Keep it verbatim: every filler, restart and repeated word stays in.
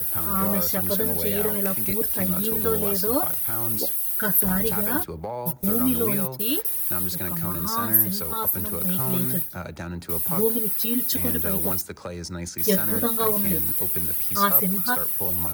ఆమె శపథం చేయడం ఇలా పూర్తయిందో లేదో ఒక్కసారిగా భూమిలోంచి భూమిని చీల్చుకొని అద్భుతంగా ఉంది. ఆ సింహ